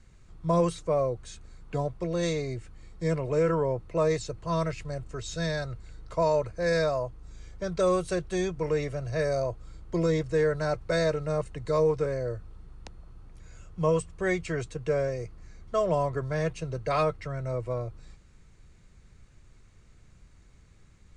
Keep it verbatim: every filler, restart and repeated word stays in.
Most folks don't believe in a literal place of punishment for sin called hell, and those that do believe in hell believe they are not bad enough to go there. Most preachers today no longer mention the doctrine of a